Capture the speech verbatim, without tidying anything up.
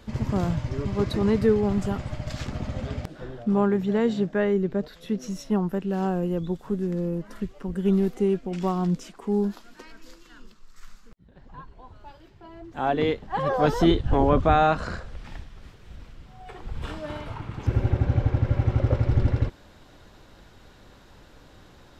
pour euh, retourner de où on vient. Bon, le village, il est pas, il est pas tout de suite ici. En fait, là, il y a beaucoup de trucs pour grignoter, pour boire un petit coup. Allez, cette fois-ci, on repart.